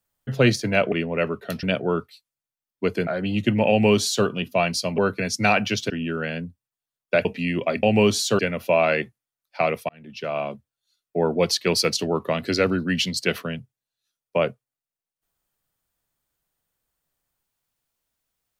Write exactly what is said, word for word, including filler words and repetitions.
place to network in whatever country network within. I mean, you can almost certainly find some work, and it's not just a year in that help you I almost identify how to find a job or what skill sets to work on, because every region's different. But